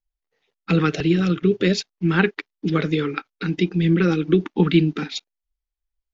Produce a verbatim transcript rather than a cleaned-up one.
El bateria del grup és Mark Guardiola, antic membre del grup Obrint Pas.